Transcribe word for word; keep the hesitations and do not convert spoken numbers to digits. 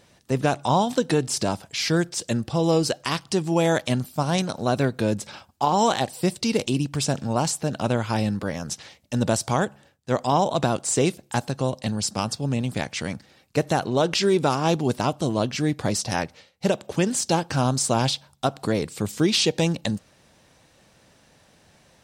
They've got all the good stuff, shirts and polos, activewear, and fine leather goods, all at fifty to eighty percent less than other high-end brands. And the best part? They're all about safe, ethical, and responsible manufacturing. Get that luxury vibe without the luxury price tag. Hit up quince.com slash upgrade for free shipping and